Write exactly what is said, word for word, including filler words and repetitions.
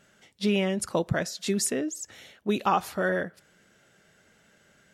Gian's cold pressed juices. We offer